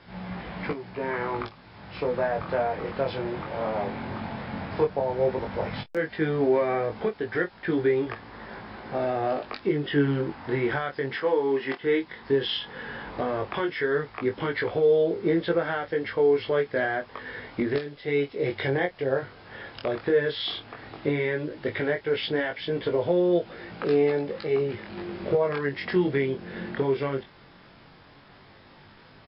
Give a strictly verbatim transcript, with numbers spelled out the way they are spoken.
tube down so that uh, it doesn't uh, flip all over the place. In order to uh, put the drip tubing uh, into the half-inch hose, you take this uh, puncher, you punch a hole into the half-inch hose like that. You then take a connector like this, and the connector snaps into the hole, and a quarter inch tubing goes on